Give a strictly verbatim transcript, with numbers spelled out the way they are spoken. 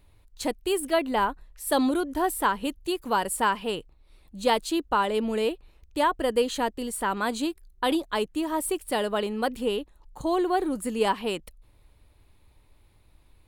छत्तीसगडला समृद्ध साहित्यिक वारसा आहे, ज्याची पाळेमुळे त्या प्रदेशातील सामाजिक आणि ऐतिहासिक चळवळींमध्ये खोलवर रुजली आहेत.